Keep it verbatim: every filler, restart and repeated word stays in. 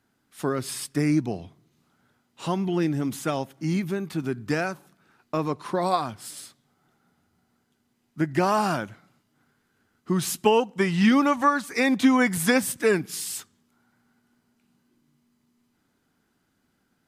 for a stable, humbling himself even to the death of a cross. The God who spoke the universe into existence